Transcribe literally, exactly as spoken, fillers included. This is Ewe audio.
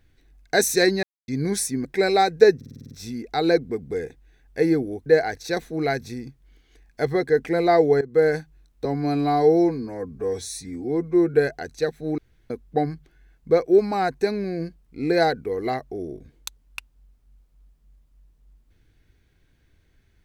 Esiae nye dzinu si keklẽ la de dzi ale gbegbe eye wòɖe atsiaƒu la dzi. Eƒe keklẽ la wɔe be tɔmelãwo nɔ ɖɔ si woɖo ɖe atsiaƒu la me kpɔm be womate ŋu léa ɖɔ la o.